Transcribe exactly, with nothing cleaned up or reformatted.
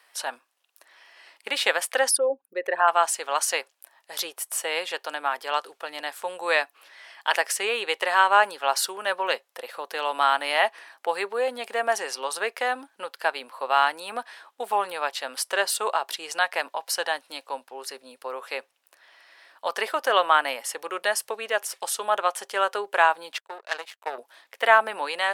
Sem. Když je ve stresu, vytrhává si vlasy. Říct si, že to nemá dělat, úplně nefunguje. A tak se její vytrhávání vlasů neboli trichotylománie pohybuje někde mezi zlozvykem, nutkavým chováním, uvolňovačem stresu a příznakem obsedantně kompulzivní poruchy. O trichotylománii si budu dnes povídat s dvacetiosmiletou právničkou Eliškou, která mimo jiné